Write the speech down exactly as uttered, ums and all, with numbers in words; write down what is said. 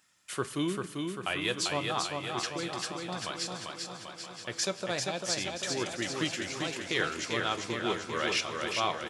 For food, for food, I yet saw not which way to supply myself, except that I had seen two or three creatures like hares run out of the wood where I shot the fowl.